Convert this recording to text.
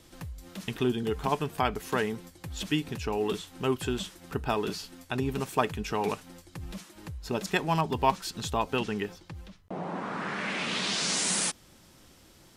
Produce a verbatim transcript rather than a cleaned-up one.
including a carbon fibre frame, speed controllers, motors, propellers, and even a flight controller. So let's get one out the box and start building it.